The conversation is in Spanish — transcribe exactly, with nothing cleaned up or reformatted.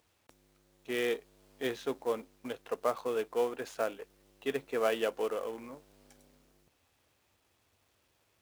Que eso con un estropajo de cobre sale. ¿Quieres que vaya por uno?